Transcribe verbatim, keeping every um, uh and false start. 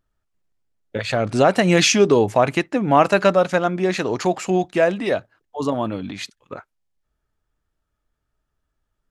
Yaşardı. Zaten yaşıyordu o. Fark ettin mi? Mart'a kadar falan bir yaşadı. O çok soğuk geldi ya. O zaman öldü işte o da.